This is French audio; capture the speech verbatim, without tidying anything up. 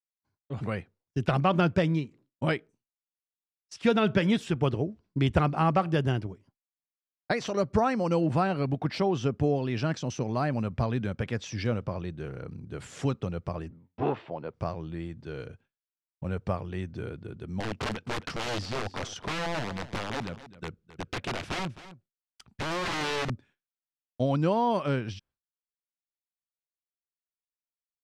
Oui. Tu t'embarques dans le panier. Oui. Ce qu'il y a dans le panier, tu sais pas trop, mais tu embarques dedans, toi. Hey, sur le Prime, on a ouvert beaucoup de choses pour les gens qui sont sur live. On a parlé d'un paquet de sujets. On a parlé de, de foot, on a parlé de bouffe, on a parlé de... On a parlé de, de, de monde complètement crazy au Costco. On a parlé de, de, de, de paquet d'affaires. Puis, euh, on a... Euh,